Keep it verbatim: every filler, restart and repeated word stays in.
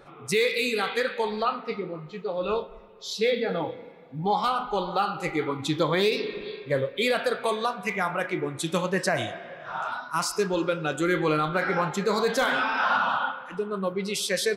যে এই রাতের কল্যাণ থেকে বঞ্চিত হলো সে যেন মহা কল্যাণ থেকে বঞ্চিত হয়ে গেল। এই রাতের কল্যাণ থেকে আমরা কি বঞ্চিত হতে চাই? আসতে বলবেন না, জোরে বলেন, আমরা কি বঞ্চিত হতে চাই? এজন্য নবীজি শেষের